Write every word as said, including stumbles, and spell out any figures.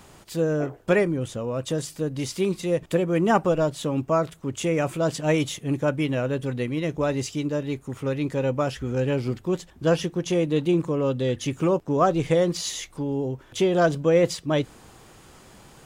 premiu sau această distincție trebuie neapărat să o împart cu cei aflați aici în cabine alături de mine, cu Adi Schindari, cu Florin Cărăbaș, cu Viorel Jurcuț, dar și cu cei de dincolo de Ciclop, cu Adi Henț, cu ceilalți băieți mai